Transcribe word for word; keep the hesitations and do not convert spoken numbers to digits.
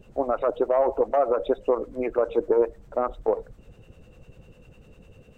spun așa ceva, autobază acestor mijloace de transport.